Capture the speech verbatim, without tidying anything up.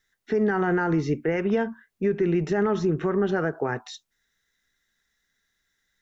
fent-ne l'anàlisi prèvia i utilitzant els informes adequats.